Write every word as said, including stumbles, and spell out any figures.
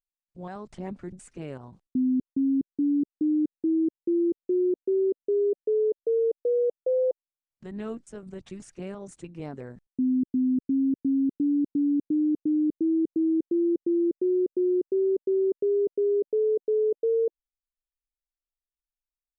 well-tempered scale. The notes of the two scales together.